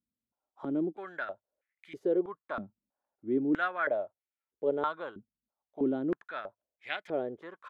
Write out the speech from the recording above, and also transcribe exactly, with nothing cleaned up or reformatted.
हनमकोंडा, किसरगुट्टा, वेमुलावाडा, पनागल, कोलानुपका ह्या थळांचेर